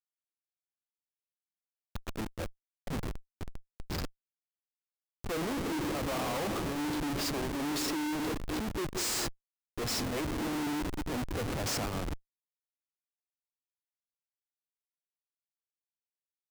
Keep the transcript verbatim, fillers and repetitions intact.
Vermutlich aber auch, wenn ich mich so umsehe, der Kibitz des Netten und der Fasan.